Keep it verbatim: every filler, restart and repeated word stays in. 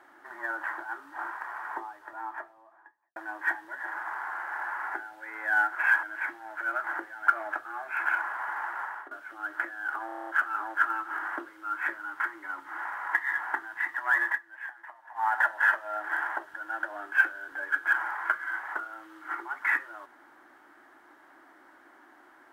Any other friends? Like Valpo, no Thunder. And we, uh, in a small village, we got a call house. That's like, uh, all time, all time, pretty much in a bingo. And that's situated in the central part of, uh, of the Netherlands, uh, David. Um, Mike Zero.